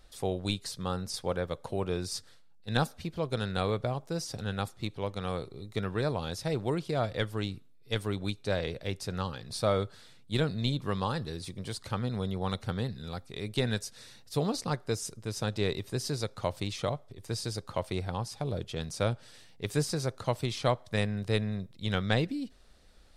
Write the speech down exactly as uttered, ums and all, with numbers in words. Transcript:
for weeks, months, whatever, quarters, enough people are going to know about this, and enough people are going to going to realize, hey, we're here every every weekday, eight to nine. So you don't need reminders. You can just come in when you want to come in. Like, again, it's it's almost like this this idea. If this is a coffee shop, if this is a coffee house, hello, Jensa. If this is a coffee shop, then then you know maybe